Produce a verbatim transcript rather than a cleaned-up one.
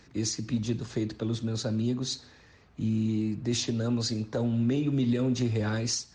esse pedido feito pelos meus amigos e destinamos então meio milhão de reais